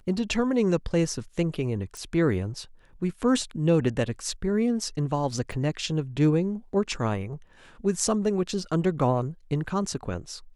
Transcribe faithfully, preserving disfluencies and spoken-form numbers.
In determining the place of thinking in experience, we first noted that experience involves a connection of doing or trying with something which is undergone in consequence.